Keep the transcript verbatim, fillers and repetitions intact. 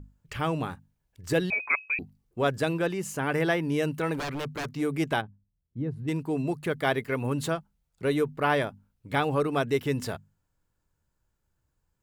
ठाउँमा जल्ली वा जङ्गली साँढेलाई नियन्त्रण गर्ने प्रतियोगिता यस दिनको मुख्य कार्यक्रम हुन्छ र यो प्रायः गाउँहरूमा देखिन्छ।